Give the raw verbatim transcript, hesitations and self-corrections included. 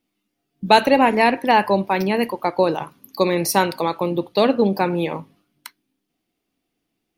Va treballar per a la companyia de Coca-Cola, començant com a conductor d'un camió.